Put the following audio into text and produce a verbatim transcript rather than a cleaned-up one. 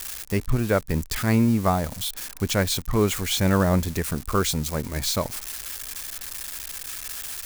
They put it up in tiny vials, which I suppose were sent around to different persons like myself.